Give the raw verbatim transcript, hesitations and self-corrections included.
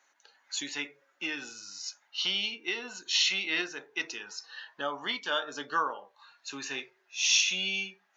So you say is. He is, she is, and it is. Now Rita is a girl. So we say she